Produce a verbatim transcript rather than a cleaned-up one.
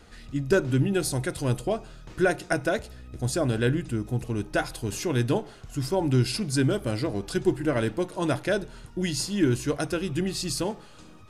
Il date de mille neuf cent quatre-vingt-trois, Plaque Attack, et concerne la lutte contre le tartre sur les dents, sous forme de shoot 'em up, un genre très populaire à l'époque en arcade, ou ici euh, sur Atari deux mille six cents,